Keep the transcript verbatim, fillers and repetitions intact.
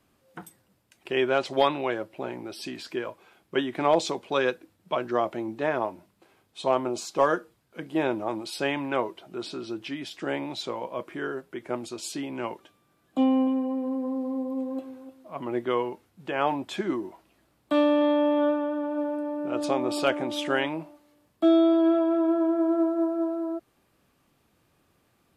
Okay, that's one way of playing the C scale. But you can also play it by dropping down. So I'm going to start again on the same note. This is a G string, so up here it becomes a C note. I'm going to go down two. That's on the second string.